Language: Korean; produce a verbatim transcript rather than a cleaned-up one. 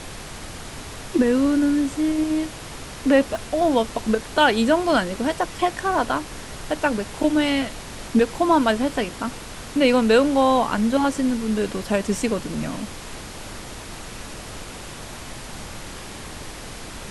매운 음식 맵, 어, 막, 막 맵다 이 정도는 아니고 살짝 칼칼하다. 살짝 매콤해 매콤한 맛이 살짝 있다. 근데 이건 매운 거 안 좋아하시는 분들도 잘 드시거든요.